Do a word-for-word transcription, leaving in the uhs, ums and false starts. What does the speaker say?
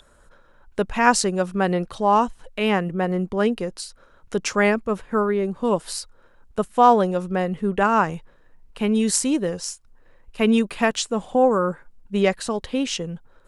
The passing of men in cloth and men in blankets, the tramp of hurrying hoofs, the falling of men who die. Can you see this? Can you catch the horror, the exultation,